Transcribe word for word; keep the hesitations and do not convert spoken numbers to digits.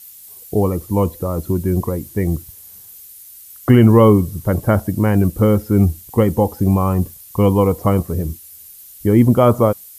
all ex-Lodge guys who are doing great things. Glyn Rhodes, a fantastic man in person, great boxing mind, got a lot of time for him. You know, even guys like